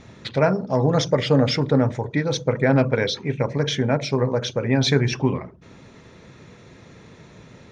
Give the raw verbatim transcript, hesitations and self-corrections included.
Mostrant, algunes persones surten enfortides perquè han après i reflexionat sobre l'experiència viscuda.